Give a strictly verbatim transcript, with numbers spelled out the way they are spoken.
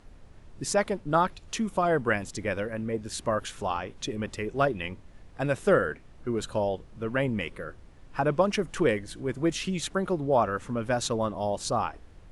The second knocked two firebrands together and made the sparks fly to imitate lightning, and the third, who was called the Rainmaker, had a bunch of twigs with which he sprinkled water from a vessel on all sides.